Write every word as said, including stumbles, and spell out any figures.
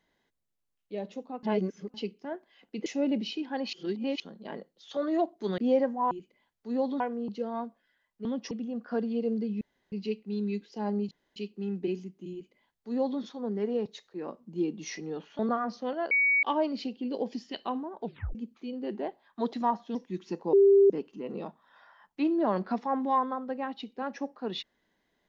Ya çok haklısın gerçekten. Bir de şöyle bir şey hani şey, yani sonu yok bunun. Bir yeri var değil. Bu yolu varmayacağım. Bunun çok bileyim kariyerimde yükselecek miyim, yükselmeyecek miyim belli değil. Bu yolun sonu nereye çıkıyor diye düşünüyorsun. Ondan sonra aynı şekilde ofise ama ofise gittiğinde de motivasyon çok yüksek olması bekleniyor. Bilmiyorum, kafam bu anlamda gerçekten çok karışık.